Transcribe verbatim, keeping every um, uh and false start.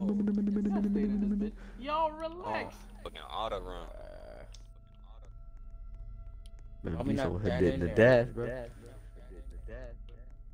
Y'all relax. Oh, fucking auto run. Man, he's so dead to death, bro.